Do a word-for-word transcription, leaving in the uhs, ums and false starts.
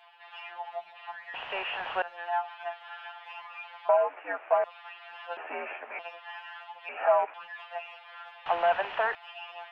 Stations with announcement. Volunteer Fire Association be held eleven thirty.